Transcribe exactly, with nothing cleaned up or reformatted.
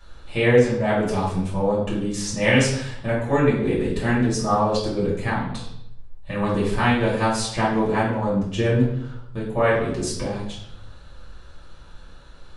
Hares and rabbits often fall into these snares, and accordingly they turn this knowledge to good account. And when they find a half-strangled animal in the gym, they quietly dispatch.